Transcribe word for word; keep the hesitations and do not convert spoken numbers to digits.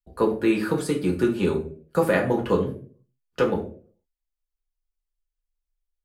Công ty không xây dựng thương hiệu có vẻ mâu thuẫn. Trong một